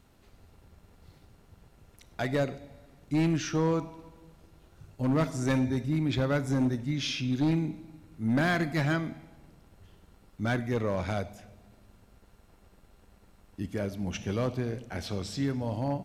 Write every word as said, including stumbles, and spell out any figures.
اگر این شد اون وقت زندگی می شود زندگی شیرین، مرگ هم مرگ راحت. یکی از مشکلات اساسی ماها